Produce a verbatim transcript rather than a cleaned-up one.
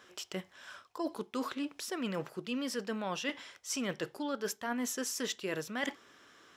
Колко тухли са ми необходими, за да може синята кула да стане със същия размер,